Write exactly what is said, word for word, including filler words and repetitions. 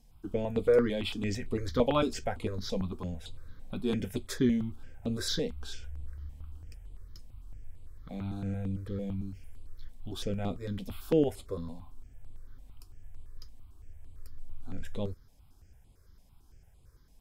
bar, and the variation is it brings double eights back in on some of the bars at the end of the two and the six, and um, also now at the end of the fourth bar. And it's gone.